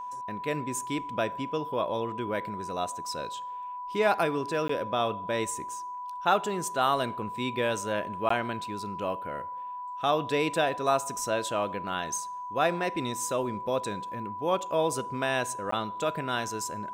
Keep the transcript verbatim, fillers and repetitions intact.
and can be skipped by people who are already working with Elasticsearch. Here I will tell you about basics. How to install and configure the environment using Docker. How data at Elasticsearch are organized. Why mapping is so important and what all that mess around tokenizers and